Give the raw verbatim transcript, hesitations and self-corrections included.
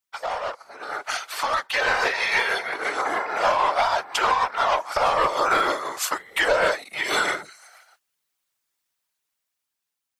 forget you. No, I don't know how to forget you.